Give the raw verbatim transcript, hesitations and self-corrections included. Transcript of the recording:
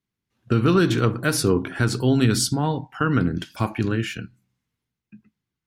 The village of Essoke has only a small permanent population.